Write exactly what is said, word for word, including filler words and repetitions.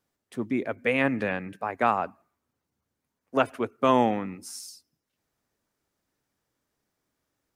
to be abandoned by God, left with bones.